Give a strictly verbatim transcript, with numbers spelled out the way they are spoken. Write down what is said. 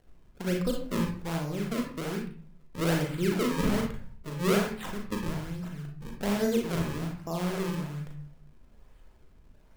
Frequently, while in the field, when a few people react with the body and follow